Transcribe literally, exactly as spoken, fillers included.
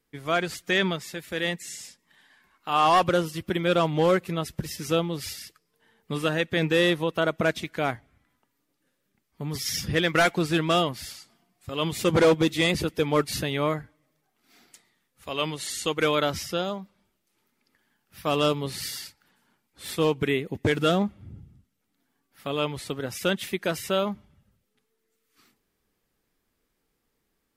e vários temas referentes a obras de primeiro amor que nós precisamos nos arrepender e voltar a praticar. Vamos relembrar com os irmãos. Falamos sobre a obediência e o temor do Senhor. Falamos sobre a oração. Falamos sobre o perdão. Falamos sobre a santificação.